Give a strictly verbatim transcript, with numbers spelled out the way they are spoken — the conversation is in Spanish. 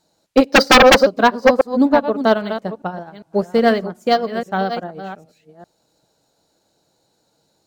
Estos sordos o trasgos nunca cortaron esta espada, pues era demasiado pesada para ellos.